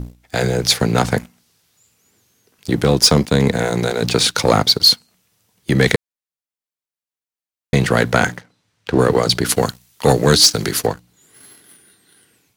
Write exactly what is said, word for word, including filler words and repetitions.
and it's for nothing. You build something and then it just collapses. You make it change right back to where it was before, or worse than before.